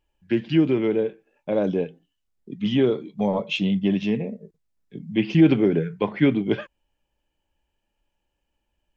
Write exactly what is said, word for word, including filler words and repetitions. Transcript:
Bekliyordu böyle herhalde. Biliyor mu şeyin geleceğini. Bekliyordu böyle. Bakıyordu böyle.